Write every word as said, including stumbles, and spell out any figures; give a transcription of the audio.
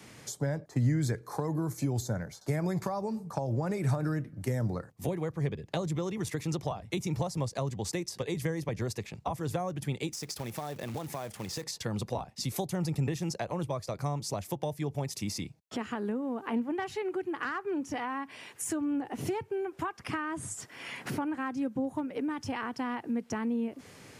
Spent to use at Kroger fuel centers. Gambling problem? Call one eight hundred gambler. Void where prohibited. Eligibility restrictions apply. eighteen plus in most eligible states, but age varies by jurisdiction. Offer is valid between eight six twenty-five and one five twenty-six. Terms apply. See full terms and conditions at ownersbox.com slash football fuel points TC. Ja, hallo. Einen wunderschönen guten Abend äh, zum vierten Podcast von Radio Bochum, Immer Theater mit Dani.